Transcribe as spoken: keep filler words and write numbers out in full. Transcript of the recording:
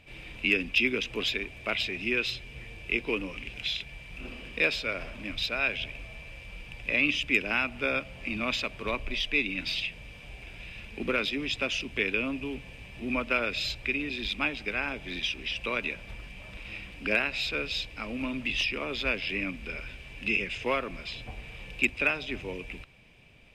e antigas parcerias econômicas. Essa mensagem é inspirada em nossa própria experiência. O Brasil está superando uma das crises mais graves de sua história, graças a uma ambiciosa agenda de reformas que traz de volta